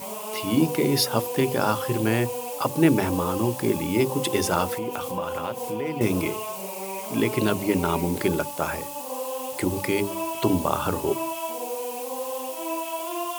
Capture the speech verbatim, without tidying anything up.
ठीक है, इस हफ्ते के आखिर में अपने मेहमानों के लिए कुछ इजाफी अखबारात ले लेंगे, लेकिन अब ये नामुमकिन लगता है क्योंकि तुम बाहर हो।